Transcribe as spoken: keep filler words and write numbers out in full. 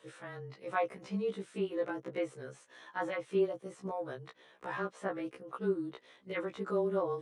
friend, if I continue to feel about the business as I feel at this moment, perhaps I may conclude never to go at all